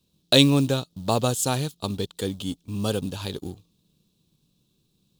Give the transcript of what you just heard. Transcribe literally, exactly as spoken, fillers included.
ꯑꯩꯉꯣꯟꯗ ꯕꯥꯕꯥꯁꯥꯍꯦꯕ ꯑꯝꯕꯦꯗꯀꯔꯒꯤ ꯃꯔꯝꯗ ꯍꯥꯏꯔꯛꯎ꯫